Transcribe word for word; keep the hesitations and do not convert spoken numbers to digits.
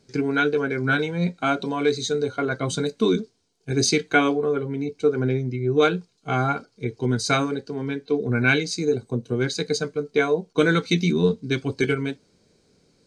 El tribunal de manera unánime ha tomado la decisión de dejar la causa en estudio, es decir, cada uno de los ministros de manera individual ha eh, comenzado en este momento un análisis de las controversias que se han planteado con el objetivo de posteriormente